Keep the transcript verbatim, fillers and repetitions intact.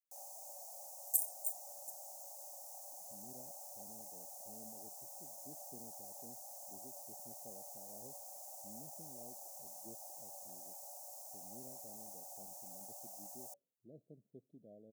मेरा खाना dot com अगर किसी को गिफ्ट देना चाहते हैं, देखिए क्रिसमस का वक्त आ रहा है, nothing like a gift of music. तो मेरा गाना डॉट कॉम की मेंबरशिप दीजिए, लेस देन फिफ्टी डॉलर